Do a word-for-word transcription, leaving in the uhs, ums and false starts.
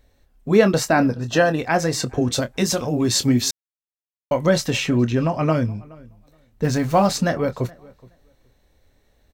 We understand that the journey as a supporter isn't always smooth, but rest assured you're not alone. There's a vast network of